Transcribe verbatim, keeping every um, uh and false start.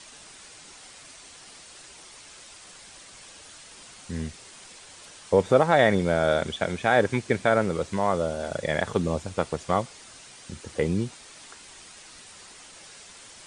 مم. هو بصراحة يعني ما مش ع- مش عارف، ممكن فعلا ابقى اسمعه على يعني اخد بنصيحتك واسمعه. انت فاهمني.